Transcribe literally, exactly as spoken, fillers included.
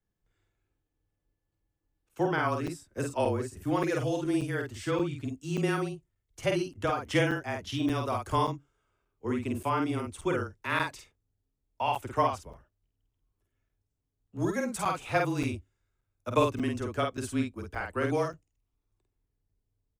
Formalities, as always. If you want to get a hold of me here at the show, you can email me, teddy dot jenner at gmail dot com, or you can find me on Twitter at Off the Crossbar. We're going to talk heavily about the Minto Cup this week with Pat Gregoire.